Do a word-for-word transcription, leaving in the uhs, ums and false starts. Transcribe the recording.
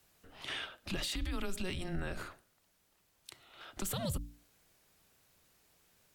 Dla siebie oraz dla innych. To samo